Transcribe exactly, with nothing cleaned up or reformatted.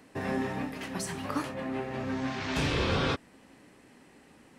¿Qué pasa, Nico?